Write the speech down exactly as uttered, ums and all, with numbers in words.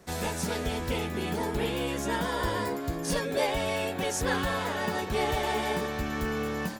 That's when you gave me a reason to make me smile again.